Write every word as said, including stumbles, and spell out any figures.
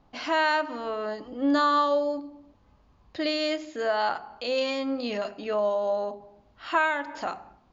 have no place in your heart.